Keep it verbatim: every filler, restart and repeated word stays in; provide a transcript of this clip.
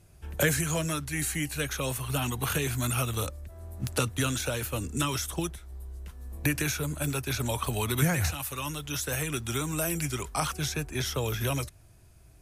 Heeft hij gewoon er drie, vier tracks over gedaan. Op een gegeven moment hadden we dat Jan zei van, nou is het goed. Dit is hem en dat is hem ook geworden. Er is ja, niks ja. aan veranderd. Dus de hele drumlijn die erachter zit is zoals Jan het